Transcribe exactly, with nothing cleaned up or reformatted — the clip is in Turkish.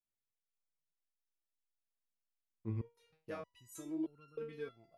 Hı hı. Ya Pisa'nın oraları biliyorum.